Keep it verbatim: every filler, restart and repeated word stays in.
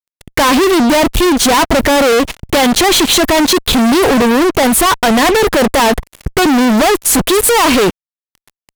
काही विद्यार्थी ज्या प्रकारे त्यांच्या शिक्षकांची खिल्ली उडवून त्यांचा अनादर करतात ते निव्वळ चुकीचे आहे.